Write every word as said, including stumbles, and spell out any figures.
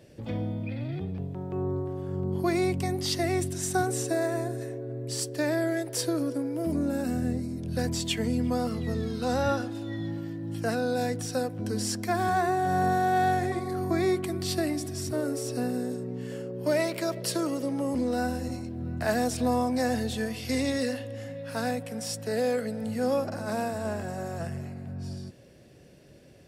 We can chase the sunset, stare into the moonlight. Let's dream of a love that lights up the sky. We can chase the sunset, wake up to the moonlight. As long as you're here, I can stare in your eyes.